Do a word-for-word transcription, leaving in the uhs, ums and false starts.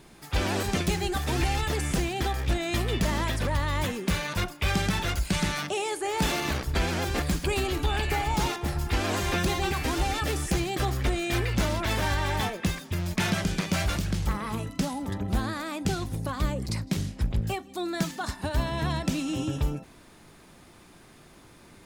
Giving up on every single thing that's right. Is it really worth it? Giving up on every single thing for a fight. I don't mind the fight. It will never hurt me.